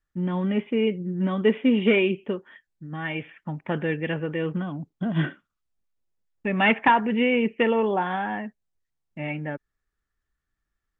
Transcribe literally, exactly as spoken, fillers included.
Não nesse, não desse jeito, mas computador, graças a Deus, não. Foi mais cabo de celular, é, ainda